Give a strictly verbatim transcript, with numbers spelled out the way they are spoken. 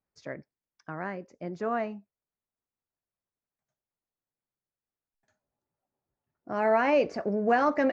registered. All right, enjoy. All right, welcome